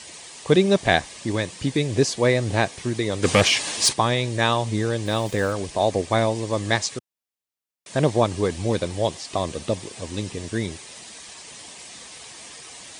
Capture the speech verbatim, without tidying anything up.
Quitting the path, he went peeping this way and that through the underbrush, spying now here and now there with all the wiles of a master and of one who had more than once donned a doublet of Lincoln green.